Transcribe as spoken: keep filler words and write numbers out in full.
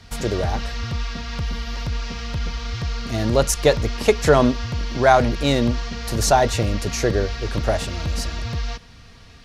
to the rack. And let's get the kick drum routed in to the sidechain to trigger the compression on the sound.